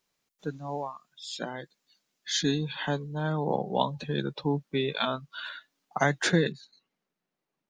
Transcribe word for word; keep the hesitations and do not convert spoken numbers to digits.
Donovan said she had never wanted to be an actress.